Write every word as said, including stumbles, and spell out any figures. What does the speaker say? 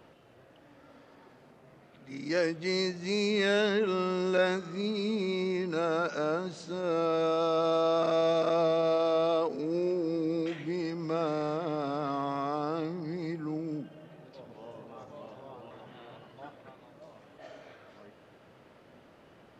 ليجزي الذين أساءوا بما عملوا